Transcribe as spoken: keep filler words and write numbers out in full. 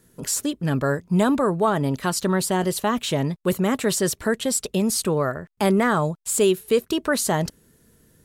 Sleep Number, number one in customer satisfaction with mattresses purchased in-store. And now, save fifty percent